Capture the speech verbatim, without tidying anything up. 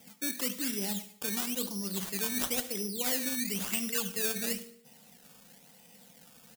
Utopía, tomando como referencia el Walden de Henry David